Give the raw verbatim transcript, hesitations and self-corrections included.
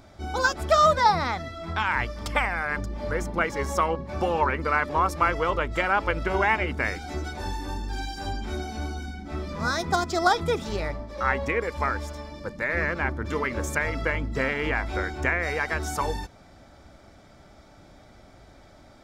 Well, let's go then! I can't! This place is so boring that I've lost my will to get up and do anything. I thought you liked it here. I did at first, but then after doing the same thing day after day, I got so